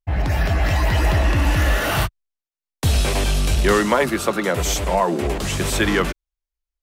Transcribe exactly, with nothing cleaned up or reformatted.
It reminds me of something out of Star Wars. The city of